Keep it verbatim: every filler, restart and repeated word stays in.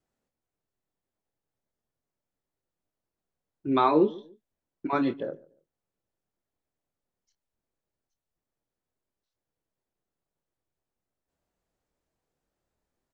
Mouse, monitor.